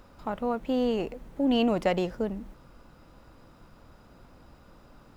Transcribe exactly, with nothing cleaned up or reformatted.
ขอโทษพี่พรุ่งนี้หนูจะดีขึ้น